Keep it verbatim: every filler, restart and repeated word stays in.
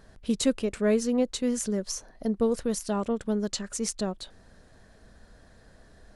He took it, raising it to his lips, and both were startled when the taxi stopped.